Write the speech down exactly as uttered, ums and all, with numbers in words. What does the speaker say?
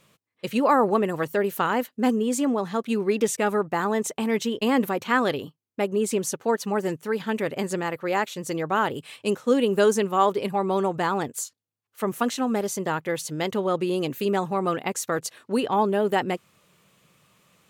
If you are a woman over thirty-five, magnesium will help you rediscover balance, energy, and vitality. Magnesium supports more than three hundred enzymatic reactions in your body, including those involved in hormonal balance. From functional medicine doctors to mental well-being and female hormone experts, we all know that magnesium